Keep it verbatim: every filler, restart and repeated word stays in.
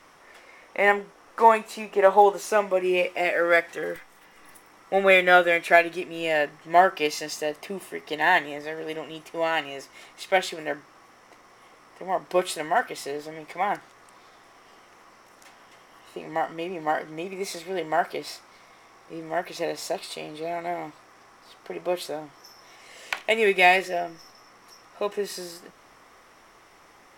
And I'm going to get a hold of somebody at Erector one way or another and try to get me a Marcus instead of two freaking Anyas. I really don't need two Anyas, especially when they're they're more butch than Marcus is. I mean, come on. I think Mar maybe Mar maybe this is really Marcus. Maybe Marcus had a sex change. I don't know. It's pretty butch though. Anyway, guys, um, hope this is